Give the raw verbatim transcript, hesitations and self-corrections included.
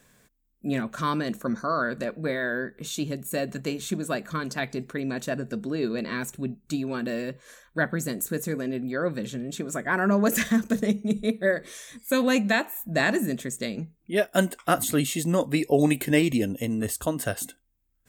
you know, comment from her that where she had said that they she was like contacted pretty much out of the blue and asked, would do you want to represent Switzerland in Eurovision? And she was like, I don't know what's happening here. So like that's that is interesting. Yeah, and actually she's not the only Canadian in this contest.